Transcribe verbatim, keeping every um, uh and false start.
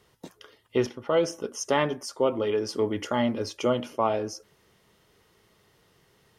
It is proposed that standard squad leaders will be trained as joint fires.